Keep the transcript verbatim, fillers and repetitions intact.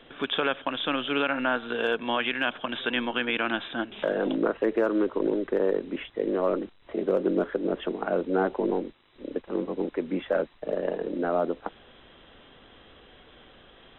فوتسال افغانستان حضور دارن از مهاجرین افغانستانی مقیم ایران هستند؟ من فکر میکنم که بیشترین حالا تعداد من خدمت شما عرض نکنم، بتونم بگم که بیش از نود و پنج